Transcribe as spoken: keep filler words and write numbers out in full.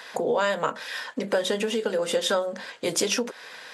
国外嘛，你本身就是一个留学生，也接触